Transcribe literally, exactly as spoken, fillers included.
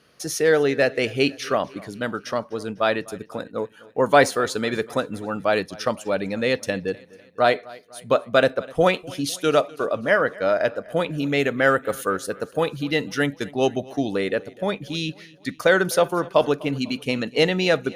necessarily that they hate Trump, because remember, Trump was invited to the Clinton, or, or vice versa. Maybe the Clintons were invited to Trump's wedding and they attended, right? But but at the point he stood up for America, at the point he made America first, at the point he didn't drink the global Kool-Aid, at the point he declared himself a Republican, he became an enemy of the